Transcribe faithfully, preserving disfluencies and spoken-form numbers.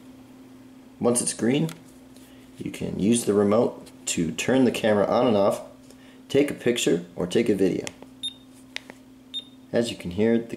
Once it's green, you can use the remote to turn the camera on and off, take a picture, or take a video. As you can hear, the